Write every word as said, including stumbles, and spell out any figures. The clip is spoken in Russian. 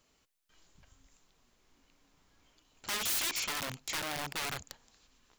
поищи фильм темный город